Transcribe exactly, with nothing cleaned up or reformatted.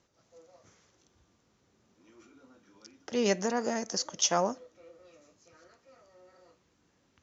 привет дорогая ты скучала